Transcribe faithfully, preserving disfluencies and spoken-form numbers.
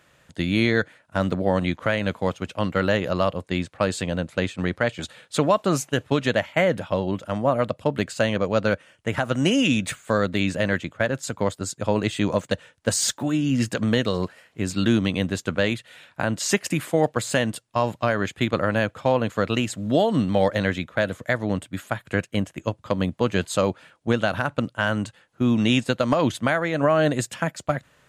the year, and the war in Ukraine, of course, which underlay a lot of these pricing and inflationary pressures. So what does the budget ahead hold, and what are the public saying about whether they have a need for these energy credits? Of course, this whole issue of the, the squeezed middle is looming in this debate, and sixty-four percent of Irish people are now calling for at least one more energy credit for everyone to be factored into the upcoming budget. So will that happen, and who needs it the most? Marion Ryan is tax-backed